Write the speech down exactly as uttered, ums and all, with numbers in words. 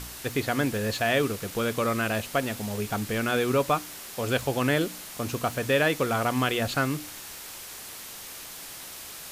precisamente de esa Euro que puede coronar a España como bicampeona de Europa, os dejo con él, con su cafetera y con la gran María Sanz,